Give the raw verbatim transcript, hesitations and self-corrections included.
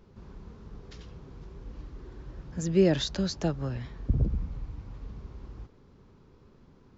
сбер что с тобой